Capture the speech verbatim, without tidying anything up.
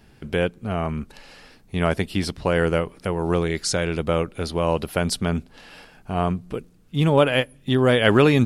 a bit. Um, you know, I think he's a player that that we're really excited about as well, a defenseman. Um, but you know what? I, you're right. I really